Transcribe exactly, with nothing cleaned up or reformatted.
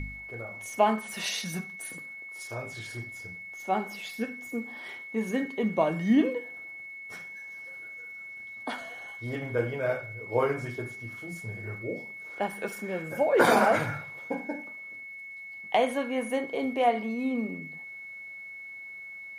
Genau. zwanzig siebzehn. zwanzig siebzehn. zwanzig siebzehn. Wir sind in Berlin. Jedem Berliner rollen sich jetzt die Fußnägel hoch. Das ist mir so egal. Also wir sind in Berlin.